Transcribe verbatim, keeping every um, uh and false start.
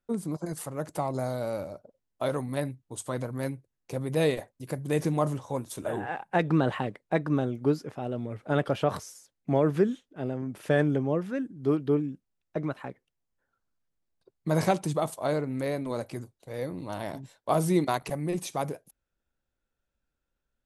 بس مثلا اتفرجت على ايرون مان وسبايدر مان كبدايه، دي كانت بدايه المارفل خالص في الاول. اجمل حاجه، اجمل جزء في عالم مارفل. انا كشخص مارفل، انا فان لمارفل، دول دول اجمد حاجه. ما دخلتش بقى في ايرون مان ولا كده، فاهم؟ مع قصدي ما كملتش بعد